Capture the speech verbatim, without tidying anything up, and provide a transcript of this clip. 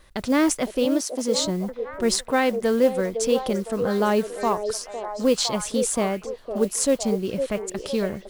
At last a famous physician prescribed the liver taken from a live fox, which, as he said, would certainly effect a cure.